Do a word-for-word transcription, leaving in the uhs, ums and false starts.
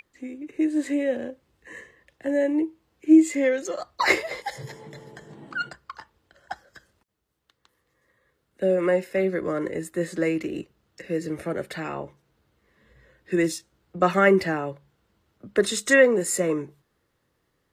He, he's here. And then he's here as well. Though my favourite one is this lady who is in front of Tao, who is behind Tao, but just doing the same.